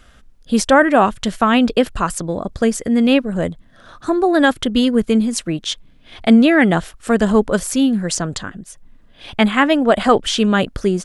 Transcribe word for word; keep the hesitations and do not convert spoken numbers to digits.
He started off to find, if possible, a place in the neighborhood, humble enough to be within his reach, and near enough for the hope of seeing her sometimes, and having what help she might please